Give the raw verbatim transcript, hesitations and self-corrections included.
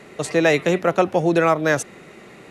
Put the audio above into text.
असलेला एकही प्रकल्प होऊ देणार नाही